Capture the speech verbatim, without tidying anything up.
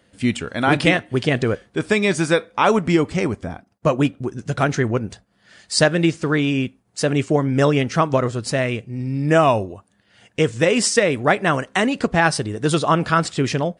future. And I can't, we can't do it. The thing is, is that I would be okay with that. But we, the country wouldn't. seventy-three, seventy-four million Trump voters would say no. If they say right now in any capacity that this was unconstitutional,